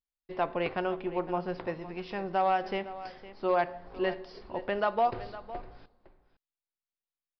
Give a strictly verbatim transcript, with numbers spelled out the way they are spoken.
তারপরে এখানেও কিবোর্ড মাউসের স্পেসিফিকেশনস দেওয়া আছে। So let's open the box.